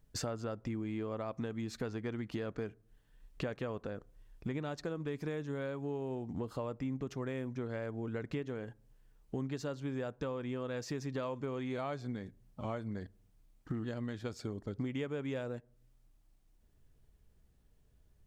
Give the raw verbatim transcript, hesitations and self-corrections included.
ساتھ زیادتی ہوئی اور آپ نے ابھی اس کا ذکر بھی کیا پھر کیا کیا ہوتا ہے. لیکن آج کل ہم دیکھ رہے ہیں جو ہے وہ خواتین تو چھوڑیں, جو ہے وہ لڑکے جو ہیں ان کے ساتھ بھی زیادتیاں ہو رہی ہیں اور ایسی ایسی جگہوں پہ ہو رہی ہے. آج نہیں آج نہیں یہ ہمیشہ سے ہوتا ہے, میڈیا پہ ابھی آ رہا ہے.